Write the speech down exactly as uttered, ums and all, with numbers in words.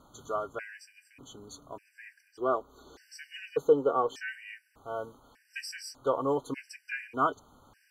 to drive various other functions on the vehicle as well. So the thing that I'll show you, um, this has got an automatic day and night.